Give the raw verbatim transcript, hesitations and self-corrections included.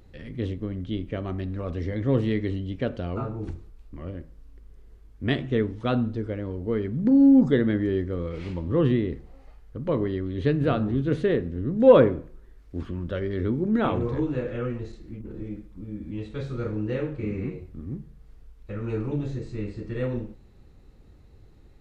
Qu'est-ce qu'on dit quand même droit de chaque chose, que c'est dit cata. Ouais. Mais che canta che ne vuoi, buh, che mi viene come così. E poi quelli senza anni, tutto sento, non vuoi. Uso non t'aveva come l'altro. Erano in espresso del rondeo che erano in runde se se tenevano